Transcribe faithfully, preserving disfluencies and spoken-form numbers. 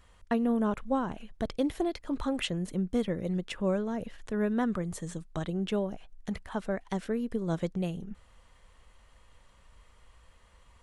I know not why, but infinite compunctions embitter in mature life the remembrances of budding joy, and cover every beloved name.